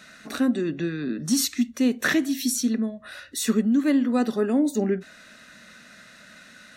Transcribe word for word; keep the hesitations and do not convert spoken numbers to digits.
en train de, de discuter très difficilement sur une nouvelle loi de relance dont le